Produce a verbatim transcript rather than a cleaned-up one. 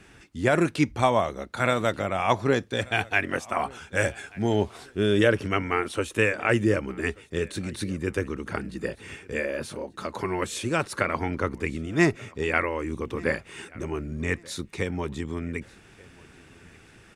やる気パワーが体から溢れてありましたわ。えもう、えー、やる気満々、そしてアイデアもね、えー、次々出てくる感じで、えー、そうか、このしがつから本格的にね、やろういうことで、でも根付けも自分で